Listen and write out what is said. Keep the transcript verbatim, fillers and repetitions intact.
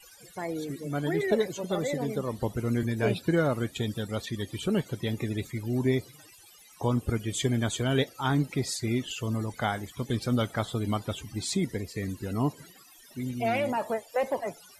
paese. Ma nella storia, scusami se ti interrompo, però nella sì. storia recente del Brasile ci sono state anche delle figure con projezione nazionale anche se sono locali. Sto pensando al caso di Marta Suplicy, per esempio, no? Quindi... Eh, ma quell'epoca